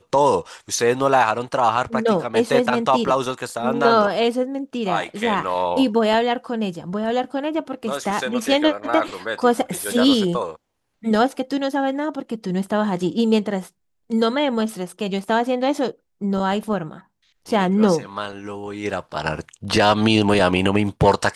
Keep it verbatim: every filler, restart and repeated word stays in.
todo. Ustedes no la dejaron trabajar No, prácticamente eso de es tanto mentira. aplausos que estaban No, dando. eso es mentira. Ay, O que sea, y no. voy a hablar con ella. Voy a hablar con ella porque No, es que está usted no tiene que hablar diciéndote nada con Betty, cosas. porque yo ya lo sé Sí, todo. no, es que tú no sabes nada porque tú no estabas allí. Y mientras no me demuestres que yo estaba haciendo eso, no hay forma. O sea, Mire, yo a ese no. man lo voy a ir a parar ya mismo y a mí no me importa